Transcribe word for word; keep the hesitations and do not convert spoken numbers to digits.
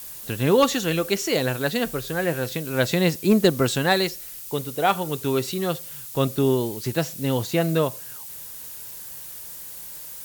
los negocios o en lo que sea, en las relaciones personales, relaciones interpersonales, con tu trabajo, con tus vecinos, con tu, si estás negociando